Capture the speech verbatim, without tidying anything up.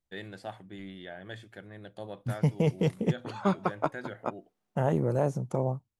لان صاحبي يعني ماشي بكارنيه النقابه بتاعته وبياخد وبينتزع حقوقه. ايوه لازم طبعا.